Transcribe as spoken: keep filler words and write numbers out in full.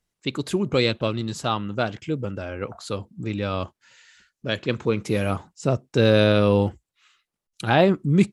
fick otroligt bra hjälp av Nynäshamn värdklubben där också, vill jag verkligen poängtera. Så att, och, nej, mycket